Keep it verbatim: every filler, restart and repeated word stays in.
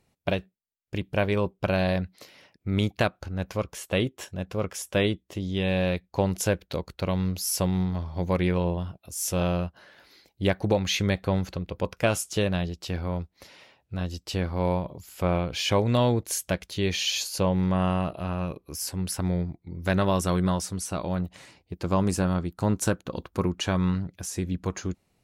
pre, pripravil pre Meetup Network State. Network State je koncept, o ktorom som hovoril s Jakubom Šimekom v tomto podcaste. Nájdete ho, nájdete ho v show notes. Taktiež som, som sa mu venoval, zaujímal som sa oň. Je to veľmi zaujímavý koncept, odporúčam si vypočuť